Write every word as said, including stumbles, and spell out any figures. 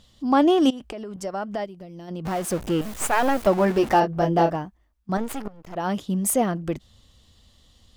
ಮನೇಲಿ ಕೆಲ್ವು ಜವಾಬ್ದಾರಿಗಳ್ನ ನಿಭಾಯ್ಸೋಕೆ ಸಾಲ ತಗೊಳ್ಬೇಕಾಗ್ ಬಂದಾಗ ಮನ್ಸಿಗೊಂಥರ ಹಿಂಸೆ ಆಗ್ಬಿಡ್ತ್.